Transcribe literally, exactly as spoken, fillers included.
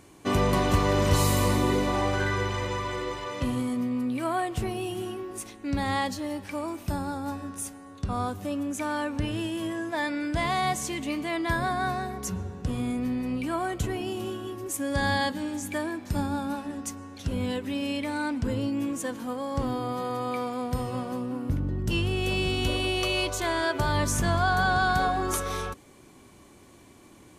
In your dreams, magical thoughts, all things are real unless you dream they're not. In your dreams, love is the plot, carried on wings of hope. Each of our souls